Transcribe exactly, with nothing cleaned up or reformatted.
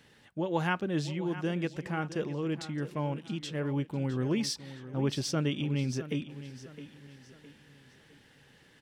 What will happen is you will then get the content loaded to your phone each and every week when we release, which is Sunday evenings at eight.